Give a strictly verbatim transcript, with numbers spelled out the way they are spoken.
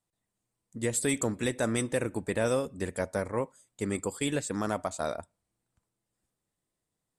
Ya estoy completamente recuperado del catarro que me cogí la semana pasada.